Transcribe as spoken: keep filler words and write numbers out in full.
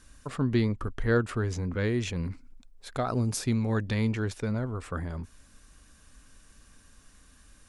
Far from being prepared for his invasion, Scotland seemed more dangerous than ever for him.